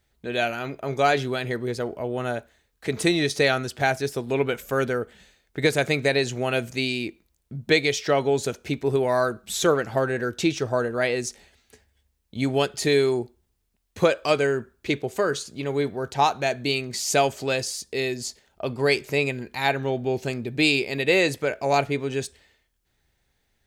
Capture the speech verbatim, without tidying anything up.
No doubt. I'm I'm glad you went here because I, I want to continue to stay on this path just a little bit further, because I think that is one of the biggest struggles of people who are servant-hearted or teacher-hearted, right? Is you want to put other people first. You know, we we're taught that being selfless is a great thing and an admirable thing to be, and it is, but a lot of people just